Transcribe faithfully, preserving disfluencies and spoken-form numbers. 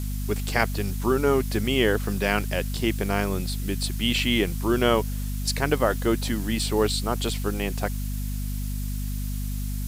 with Captain Bruno Demir from down at Cape and Islands Mitsubishi. And Bruno is kind of our go-to resource, not just for Nantucket